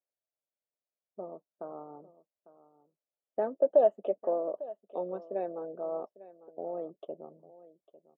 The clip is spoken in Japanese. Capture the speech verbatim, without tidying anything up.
そうか。ジャンププラス結構面白い漫画多いけどね。